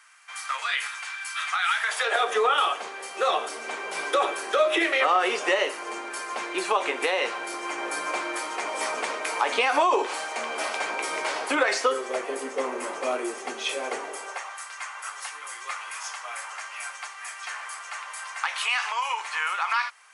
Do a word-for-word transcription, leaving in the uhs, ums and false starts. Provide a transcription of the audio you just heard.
No, wait. I, I can still help you out. No. Don't, don't kill me. Oh, uh, he's dead. He's fucking dead. I can't move. Dude, I still... Feels like every bone in my body has been shattered. I was really lucky to survive my cancer, man, Jerry. I can't move, dude. I'm not...